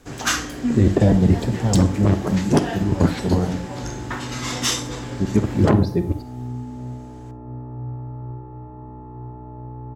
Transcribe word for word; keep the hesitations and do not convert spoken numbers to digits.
leta y'Amerika nta buryo bwihariye bushobora uburyo bwihuse gusa